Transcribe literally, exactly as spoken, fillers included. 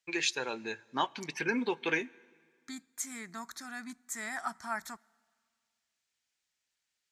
Geçti herhalde. Ne yaptın? Bitirdin mi doktorayı? Bitti. Doktora bitti. Apar top